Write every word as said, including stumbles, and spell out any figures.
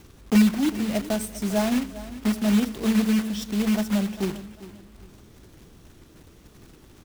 Um gut in etwas zu sein, muss man nicht unbedingt verstehen, was man tut.